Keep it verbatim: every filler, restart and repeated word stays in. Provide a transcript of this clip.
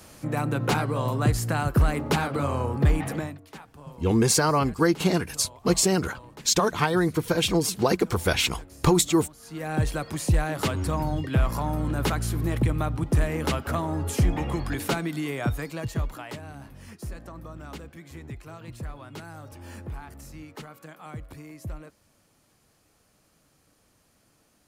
Down the barrel, lifestyle Clyde Barrow, made men capo. You'll miss out on great candidates like Sandra. Start hiring professionals like a professional. Post your Siège, la poussière retombe, le rond, un vague souvenir que ma bouteille raconte. Je suis beaucoup plus familier avec la chop raya. sept ans de bonheur depuis que j'ai déclaré ciao I'm out. Parti, craft un art piece dans le